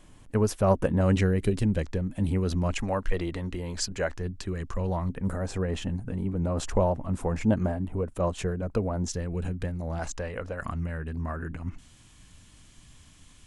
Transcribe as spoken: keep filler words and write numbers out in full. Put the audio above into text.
It was felt that no jury could convict him, and he was much more pitied in being subjected to a prolonged incarceration than even those twelve unfortunate men who had felt sure that the Wednesday would have been the last day of their unmerited martyrdom.